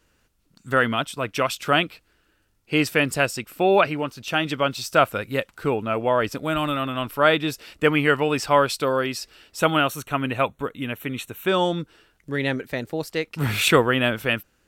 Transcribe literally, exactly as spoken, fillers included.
very much. Like Josh Trank, here's Fantastic Four. He wants to change a bunch of stuff. Like, yep, cool, no worries. It went on and on and on for ages. Then we hear of all these horror stories. Someone else is coming to help, you know, finish the film. Rename it Fan Four Stick. Sure, rename it Fan